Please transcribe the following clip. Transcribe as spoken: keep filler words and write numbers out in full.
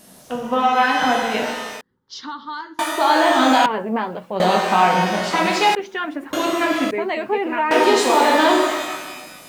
واقعا عالیه. چهار سال من از این بنده خدا کار می‌کنم. همه چی توش جا میشه. خودم هم چیزی. نگاه کنید رنگش واقعا